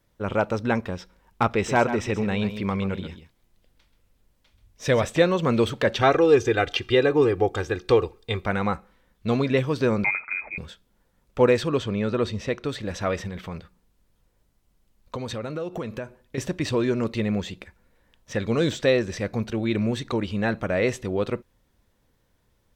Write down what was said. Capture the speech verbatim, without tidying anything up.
las ratas blancas, a pesar de ser una ínfima minoría. Sebastián nos mandó su cacharro desde el archipiélago de Bocas del Toro, en Panamá, no muy lejos de donde vivimos. Por eso los sonidos de los insectos y las aves en el fondo. Como se habrán dado cuenta, este episodio no tiene música. Si alguno de ustedes desea contribuir música original para este u otro,